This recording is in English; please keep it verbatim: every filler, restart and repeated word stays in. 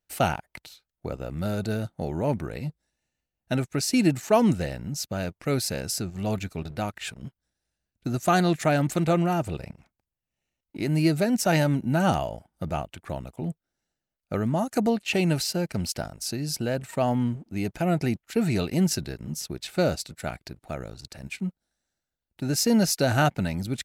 fact, whether murder or robbery, and have proceeded from thence by a process of logical deduction to the final triumphant unravelling. In the events I am now about to chronicle, a remarkable chain of circumstances led from the apparently trivial incidents which first attracted Poirot's attention to the sinister happenings which